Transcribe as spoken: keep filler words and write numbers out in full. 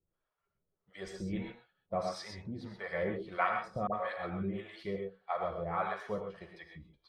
Wir sehen, dass es in diesem Bereich langsame, allmähliche, aber reale Fortschritte gibt.